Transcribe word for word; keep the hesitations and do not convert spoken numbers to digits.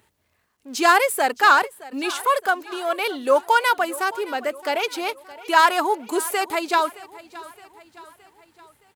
જ્યારે સરકાર નિષ્ફળ કંપનીઓને લોકોના પૈસાથી મદદ કરે છે, ત્યારે હું ગુસ્સે થઈ જાઉં છું.